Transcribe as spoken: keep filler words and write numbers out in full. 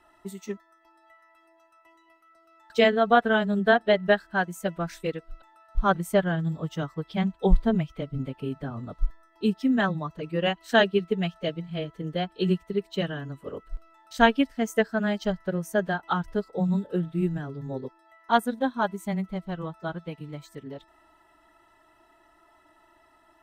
yüz üçü. Cəlilabad rayonunda bədbəxt hadisə baş verib. Hadisə rayonun Ocaqlı kənd orta məktəbində qeydə alınıb. İlkin məlumata görə şagirdi məktəbin həyətində elektrik cərəyanı vurub. Şagird xəstəxanaya çatdırılsa da artıq onun öldüyü məlum olub. Hazırda hadisənin təfərrüatları dəqiqləşdirilir.